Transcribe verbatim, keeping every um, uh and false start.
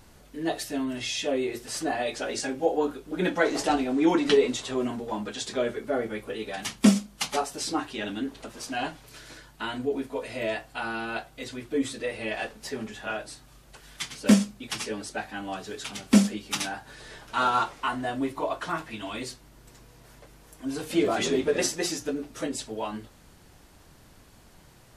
The next thing I'm going to show you is the snare, exactly. So what we're, we're going to break this down again. We already did it in tutorial number one, but just to go over it very, very quickly again. That's the smacky element of the snare. And what we've got here uh, is we've boosted it here at two hundred hertz. So you can see on the spec analyzer it's kind of peaking there. Uh, and then we've got a clappy noise. And there's a few actually, but this, this is the principal one.